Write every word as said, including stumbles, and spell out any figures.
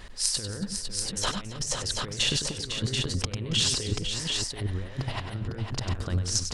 Sir, Linus has graciously chosen Danish steak and red Hamburg dumplings.